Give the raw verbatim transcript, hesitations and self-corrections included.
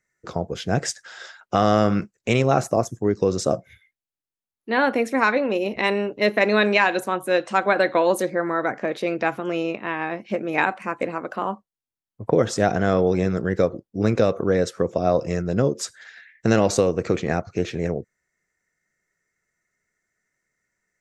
accomplish next. Um, any last thoughts before we close this up? No, thanks for having me. And if anyone, yeah, just wants to talk about their goals or hear more about coaching, definitely uh, hit me up. Happy to have a call. Of course. Yeah. I know we'll again link up, link up Rhea's profile in the notes, and then also the coaching application. Again, we'll